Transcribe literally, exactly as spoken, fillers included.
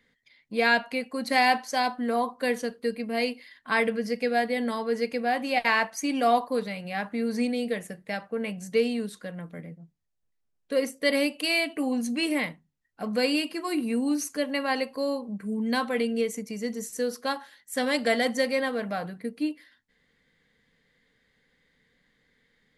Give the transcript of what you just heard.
या आपके कुछ ऐप्स आप लॉक कर सकते हो कि भाई आठ बजे के बाद या नौ बजे के बाद ये ऐप्स ही लॉक हो जाएंगे, आप यूज ही नहीं कर सकते, आपको नेक्स्ट डे ही यूज करना पड़ेगा। तो इस तरह के टूल्स भी हैं। अब वही है कि वो यूज करने वाले को ढूंढना पड़ेंगे ऐसी चीजें जिससे उसका समय गलत जगह ना बर्बाद हो, क्योंकि